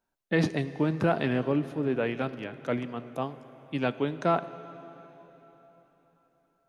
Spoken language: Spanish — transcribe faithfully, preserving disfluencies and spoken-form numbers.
Es encuentra en el Golfo de Tailandia, Kalimantan y la cuenca